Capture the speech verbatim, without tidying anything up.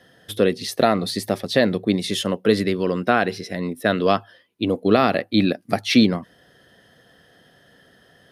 sto registrando si sta facendo, quindi si sono presi dei volontari, si sta iniziando a inoculare il vaccino